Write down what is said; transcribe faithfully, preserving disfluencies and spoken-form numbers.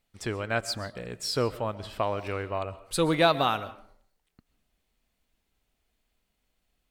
too, and that's right. It's so fun to follow Joey Votto. So we got Votto.